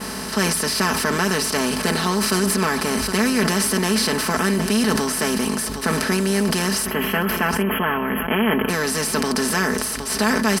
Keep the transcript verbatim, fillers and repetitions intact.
Place a shop for Mother's Day, then Whole Foods Market. They're your destination for unbeatable savings, from premium gifts to show-stopping flowers and irresistible desserts. Start by